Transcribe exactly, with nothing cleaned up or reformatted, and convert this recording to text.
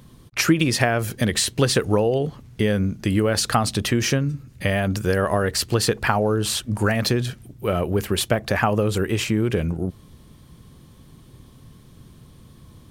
Treaties have an explicit role in the U S Constitution, and there are explicit powers granted uh, with respect to how those are issued and